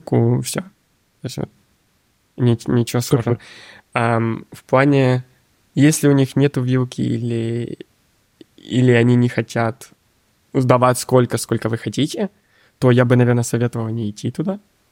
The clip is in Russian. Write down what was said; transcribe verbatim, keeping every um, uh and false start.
все. Ничего сложного. А в плане, если у них нету вилки или, или они не хотят сдавать сколько, сколько вы хотите, то я бы, наверное, советовал не идти туда.